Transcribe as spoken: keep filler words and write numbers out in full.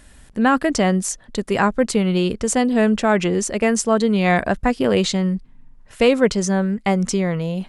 The malcontents took the opportunity to send home charges against Laudonnière of peculation, favoritism, and tyranny.